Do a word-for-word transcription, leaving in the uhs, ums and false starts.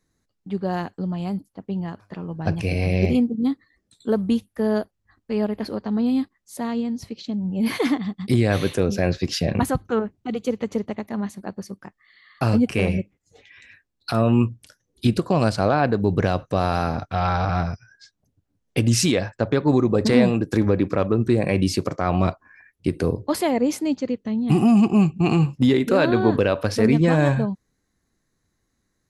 juga lumayan, tapi nggak terlalu banyak Oke. gitu. Jadi intinya lebih ke prioritas utamanya ya science fiction gitu. Iya, betul, Gitu. science fiction. Masuk tuh, tadi cerita-cerita kakak masuk, aku suka. Lanjut ke lanjut. Oke. Em, itu kalau nggak salah ada beberapa uh, edisi ya, tapi aku baru baca Mm-mm. yang The Three Body Problem tuh yang edisi pertama gitu. Oh series nih ceritanya. Mm-mm, mm-mm, mm-mm. Dia itu ada Ya, beberapa banyak banget serinya. dong.